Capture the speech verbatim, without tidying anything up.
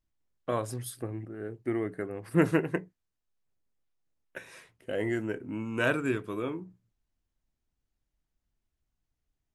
Ağzım sulandı. Dur bakalım. Kanka ne- nerede yapalım?